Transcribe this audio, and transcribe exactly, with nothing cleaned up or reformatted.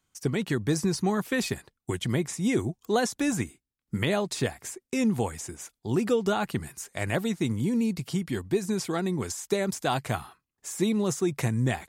to make your business more efficient, which makes you less busy. Mail checks, invoices, legal documents, and everything you need to keep your business running with Stamps dot com. Seamlessly connect